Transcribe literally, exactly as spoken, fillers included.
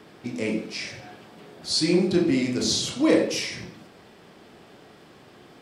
the H, seemed to be the switch